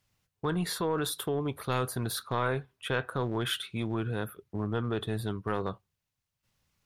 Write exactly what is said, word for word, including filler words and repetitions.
When he saw the stormy clouds in the sky, Jacka wished he would have remembered his umbrella.